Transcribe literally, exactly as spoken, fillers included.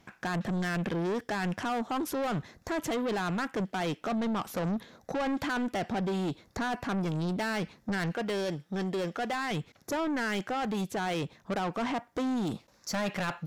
การทำงานหรือการเข้าห้องส้วมถ้าใช้เวลามากเกินไปก็ไม่เหมาะสมควรทำแต่พอดีถ้าทำอย่างนี้ได้งานก็เดินเงินเดือนก็ได้เจ้านายก็ดีใจเราก็แฮปปี้ใช่ครับ